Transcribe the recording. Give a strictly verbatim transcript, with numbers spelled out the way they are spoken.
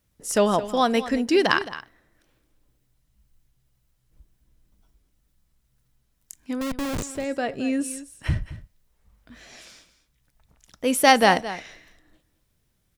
so helpful, so helpful and they couldn't, and they couldn't do, that. do that. You have anything to say about ease? They said that